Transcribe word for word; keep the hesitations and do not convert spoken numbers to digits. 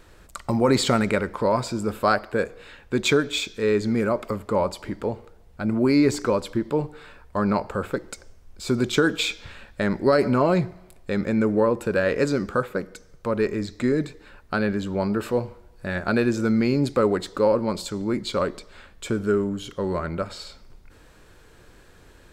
And what he's trying to get across is the fact that the church is made up of God's people, and we as God's people are not perfect. So the church um, right now um, in the world today isn't perfect, but it is good and it is wonderful. Uh, and it is the means by which God wants to reach out to those around us.